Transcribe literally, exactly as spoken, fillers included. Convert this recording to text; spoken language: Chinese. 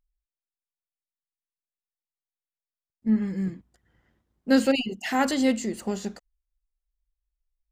嗯嗯嗯，那所以他这些举措是可